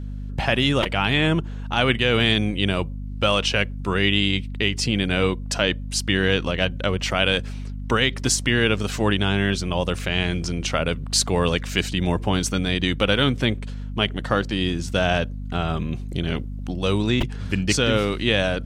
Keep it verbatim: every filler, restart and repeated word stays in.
petty like I am, I would go in, you know, Belichick, Brady, eighteen and oh type spirit. Like I, I would try to break the spirit of the 49ers and all their fans and try to score like fifty more points than they do. But I don't think Mike McCarthy is that, um, you know, lowly. Vindictive. So, yeah,